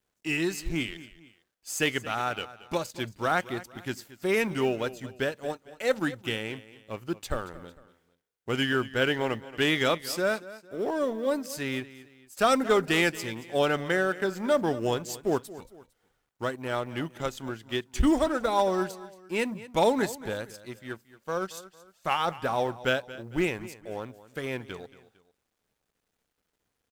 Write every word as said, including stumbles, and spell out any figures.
is here. Say goodbye to busted brackets because FanDuel lets you bet on every game of the tournament. Whether you're betting on a big upset or a one seed, it's time to go dancing on America's number one sportsbook. Right now, new customers get two hundred dollars in bonus bets if your first five dollar bet wins on FanDuel.